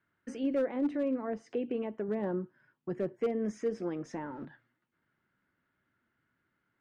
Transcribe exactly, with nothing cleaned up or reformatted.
It was either entering or escaping at the rim with a thin sizzling sound.